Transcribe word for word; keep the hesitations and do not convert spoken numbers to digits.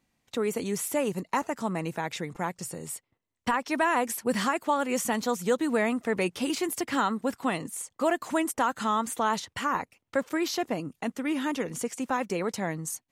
Factories that use safe and ethical manufacturing practices. Pack your bags with high-quality essentials you'll be wearing for vacations to come with Quince. Go to quince.com slash pack for free shipping and three sixty-five day returns.